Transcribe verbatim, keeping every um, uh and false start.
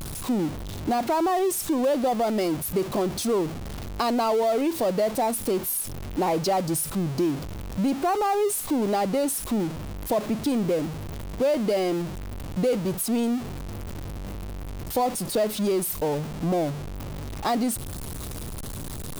school na primary school wey government dey control, and na Warri for Delta State, Naija the school dey. The primary school na day school for pikin dem wey dem dey between four to twelve years or more, and the